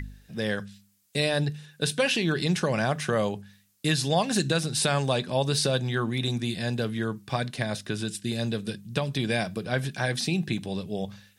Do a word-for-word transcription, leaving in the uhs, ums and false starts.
there. And especially your intro and outro, as long as it doesn't sound like all of a sudden you're reading the end of your podcast because it's the end of the – don't do that. But I've I've seen people that will